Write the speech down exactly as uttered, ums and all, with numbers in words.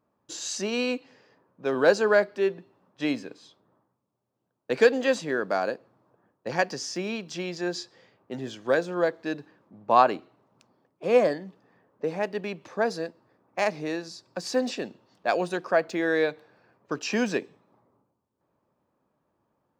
see the resurrected Jesus. They couldn't just hear about it. They had to see Jesus in his resurrected body. And they had to be present at his ascension. That was their criteria for choosing.